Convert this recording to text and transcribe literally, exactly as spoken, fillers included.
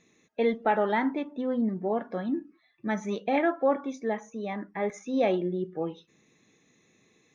Elparolante tiujn vortojn, Maziero portis la sian al siaj lipoj.